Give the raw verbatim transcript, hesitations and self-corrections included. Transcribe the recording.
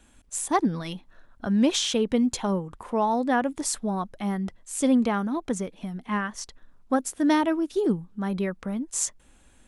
Suddenly, a misshapen toad crawled out of the swamp and, sitting down opposite him, asked, "What's the matter with you, my dear prince?"